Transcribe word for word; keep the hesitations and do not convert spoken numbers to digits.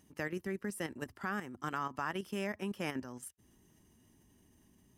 thirty-three percent with Prime on all body care and candles.